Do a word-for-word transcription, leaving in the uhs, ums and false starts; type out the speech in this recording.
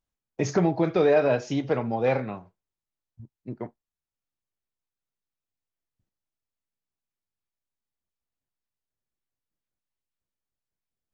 Es como un cuento de hadas, sí, pero moderno. Co-